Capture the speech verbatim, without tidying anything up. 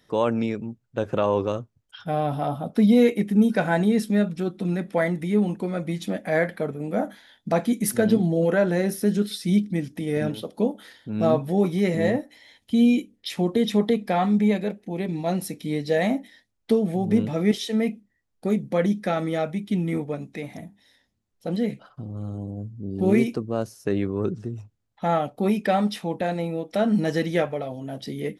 कौन नहीं रख रहा होगा। हाँ हाँ हाँ, तो ये इतनी कहानी है इसमें। अब जो तुमने पॉइंट दिए उनको मैं बीच में ऐड कर दूंगा। बाकी इसका जो हम्म। मोरल है, इससे जो सीख मिलती है हम हम्म। सबको, आ, हम्म। वो ये है हम्म। कि छोटे छोटे काम भी अगर पूरे मन से किए जाएं तो वो भी हम्म। भविष्य में कोई बड़ी कामयाबी की नींव बनते हैं। समझे? हाँ, ये कोई, तो बात सही बोल दी। हाँ, कोई काम छोटा नहीं होता, नजरिया बड़ा होना चाहिए।